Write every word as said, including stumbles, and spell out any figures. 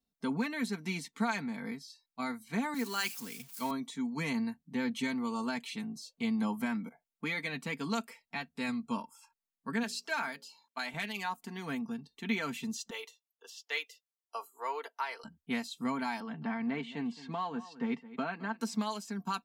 The winners of these primaries are very likely going to win their general elections in November. We are going to take a look at them both. We're going to start by heading off to New England, to the ocean state, the state of Rhode Island. Yes, Rhode Island, our nation's smallest state, but not the smallest in population.